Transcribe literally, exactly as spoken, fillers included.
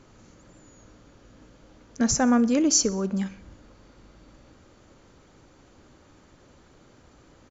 на самом деле сегодня